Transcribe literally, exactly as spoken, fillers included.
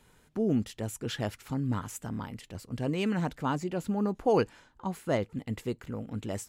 boomt das Geschäft von Mastermind. Das Unternehmen hat quasi das Monopol auf Weltenentwicklung und lässt